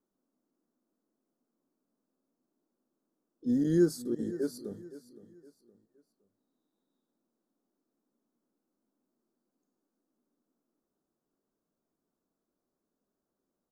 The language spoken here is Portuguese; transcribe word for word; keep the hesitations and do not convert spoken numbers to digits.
Isso, isso.